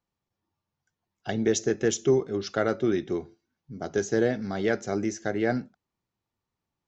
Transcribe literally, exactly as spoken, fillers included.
Hainbeste testu euskaratu ditu, batez ere Maiatz aldizkarian